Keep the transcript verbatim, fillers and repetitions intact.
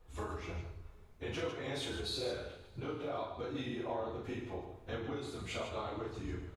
version. And Job answered and said, No doubt, but ye are the people, and wisdom shall die with you.